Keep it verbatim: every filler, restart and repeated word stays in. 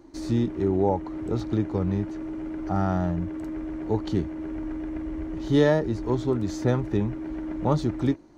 see a work, just click on it and okay. Here is also the same thing. Once you click